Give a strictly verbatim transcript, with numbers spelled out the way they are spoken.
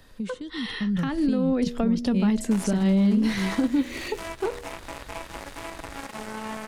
Hallo, ich freue mich dabei zu sein.